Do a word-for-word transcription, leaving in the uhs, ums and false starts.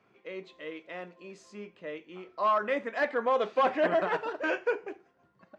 H A N E C K E R. Nathan Ecker, motherfucker!